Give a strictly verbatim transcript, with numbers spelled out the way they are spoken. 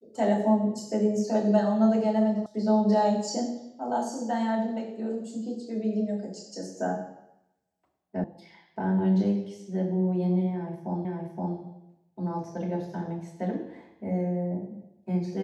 Telefon istediğini söyledi. Ben ona da gelemedim sürpriz olacağı için. Vallahi sizden yardım bekliyorum çünkü hiçbir bilgim yok açıkçası. Ben öncelikle size bu yeni iPhone, iPhone on altıları göstermek isterim. Ee, gençler